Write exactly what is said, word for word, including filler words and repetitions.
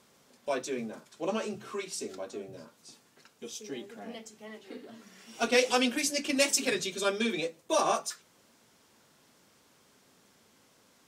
by doing that? What am I increasing by doing that? Your street cred. Kinetic energy. Okay, I'm increasing the kinetic energy because I'm moving it, but